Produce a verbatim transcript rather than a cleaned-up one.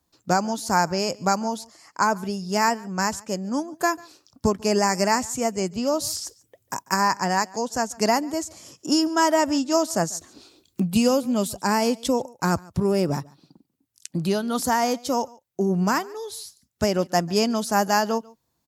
Vamos a ver, vamos a brillar más que nunca, porque la gracia de Dios hará cosas grandes y maravillosas. Dios nos ha hecho a prueba. Dios nos ha hecho humanos, pero también nos ha dado